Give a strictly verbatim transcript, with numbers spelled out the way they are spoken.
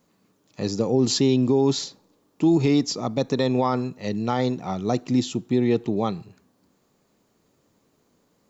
As the old saying goes, two heads are better than one, and nine are likely superior to one.